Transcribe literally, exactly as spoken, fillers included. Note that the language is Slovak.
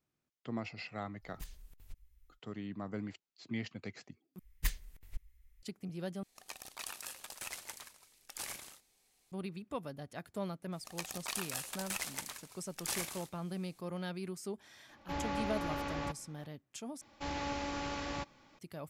Tomáša Šrámeka, ktorý má veľmi smiešné texty. Či k tým divadelným boli vypovedať. Aktuálna téma v spoločnosti je jasná. Všetko sa točí okolo pandémie koronavírusu. A čo divadla v tomto smere? Čoho sa týkajú?